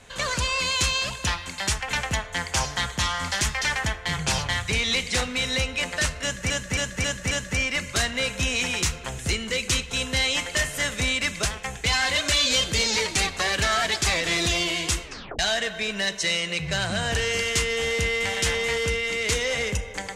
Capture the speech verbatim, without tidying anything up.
दिल जो मिलेंगे तक दिल दिल दिल दिल दिल बनेगी, जिंदगी की नई तस्वीर। प्यार में ये दिल बेकरार कर ले, प्यार बिना चैन कहाँ रे।